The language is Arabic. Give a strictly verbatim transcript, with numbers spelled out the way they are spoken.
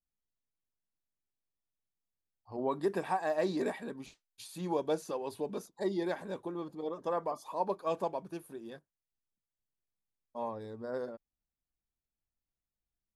هو جيت الحق اي رحله، مش مش سيوه بس او اسوان بس، اي رحله كل ما بتبقى طالع مع اصحابك اه طبعا بتفرق يعني. اه يعني